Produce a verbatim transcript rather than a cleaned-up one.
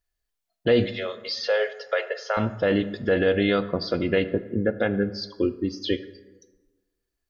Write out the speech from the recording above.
Lakeview is served by the San Felipe Del Rio Consolidated Independent School District.